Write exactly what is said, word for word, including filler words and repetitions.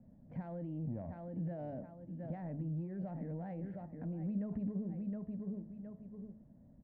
Tality, yeah. Tality, the, the yeah, the years off your life. Off your I mean, life. we know people who we know people who we know people who